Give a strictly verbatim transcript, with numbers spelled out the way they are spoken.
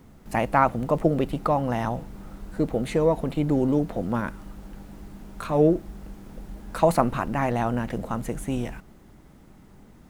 สายตาผมก็พุ่งไปที่กล้องแล้วคือผมเชื่อว่าคนที่ดูรูปผมอ่ะเขาเขาสัมผัสได้แล้วนะถึงความเซ็กซี่อ่ะ